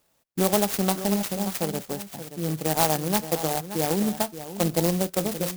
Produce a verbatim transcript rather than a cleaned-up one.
Luego las imágenes eran sobrepuestas y entregaban una fotografía única conteniendo todos los